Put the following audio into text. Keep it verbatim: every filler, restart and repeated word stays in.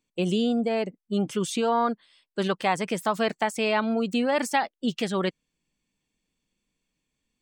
el INDER, inclusión, pues lo que hace que esta oferta sea muy diversa y que sobre